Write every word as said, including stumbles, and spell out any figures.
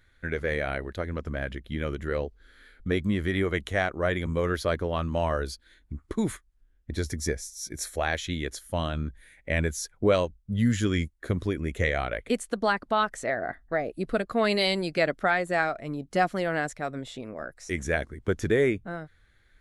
Generative A I, we're talking about the magic, you know the drill. Make me a video of a cat riding a motorcycle on Mars, and poof, it just exists. It's flashy, it's fun, and it's, well, usually completely chaotic. It's the black box era, right? You put a coin in, you get a prize out, and you definitely don't ask how the machine works. Exactly. But today, uh.